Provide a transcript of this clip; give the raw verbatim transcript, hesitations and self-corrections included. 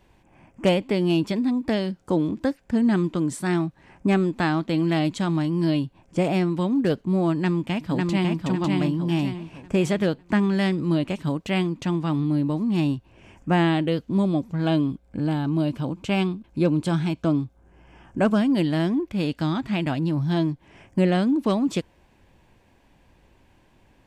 Kể từ ngày chín tháng tư, cũng tức thứ năm tuần sau, nhằm tạo tiện lợi cho mọi người, trẻ em vốn được mua năm cái khẩu trang cái khẩu trong vòng trang, bảy ngày, trang, thì sẽ được tăng lên mười cái khẩu trang trong vòng mười bốn ngày, và được mua một lần là mười khẩu trang dùng cho hai tuần. Đối với người lớn thì có thay đổi nhiều hơn. Người lớn vốn chỉ